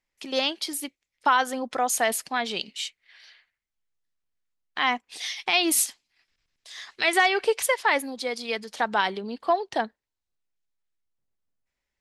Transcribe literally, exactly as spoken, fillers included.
clientes e fazem o processo com a gente. É, é isso. Mas aí o que que você faz no dia a dia do trabalho? Me conta.